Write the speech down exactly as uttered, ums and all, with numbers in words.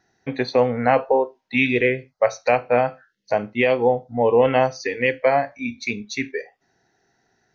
Son Napo, Tigre, Pastaza, Santiago, Morona, Cenepa y Chinchipe.